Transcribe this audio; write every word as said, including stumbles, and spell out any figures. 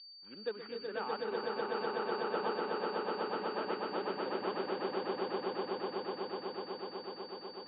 இந்த விஷயத்துல